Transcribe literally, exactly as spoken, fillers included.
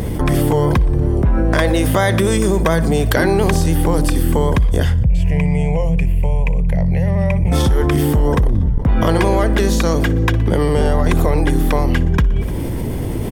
before. And if I do you bad, me can no see forty-four. Yeah, screaming what the fuck, I've never had me shot before. I don't know what this up, man, man, why you can't do fun?